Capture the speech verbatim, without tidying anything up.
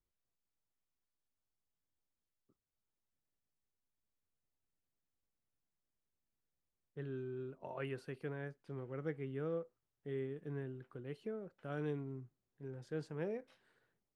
El, oh, yo sé que una vez me acuerdo que yo eh, en el colegio estaban en, en la enseñanza media